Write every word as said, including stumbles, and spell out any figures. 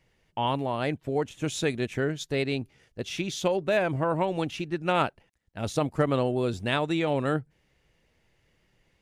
online forged her signature, stating that she sold them her home when she did not. Now, some criminal was now the owner.